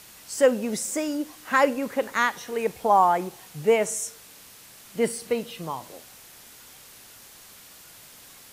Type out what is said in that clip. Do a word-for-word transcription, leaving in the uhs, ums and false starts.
So you see how you can actually apply this, this speech model.